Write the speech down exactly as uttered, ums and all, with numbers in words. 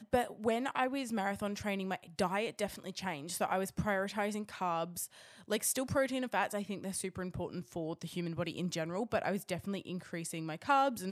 But when I was marathon training, my diet definitely changed. So I was prioritizing carbs, like still protein and fats. I think they're super important for the human body in general, but I was definitely increasing my carbs and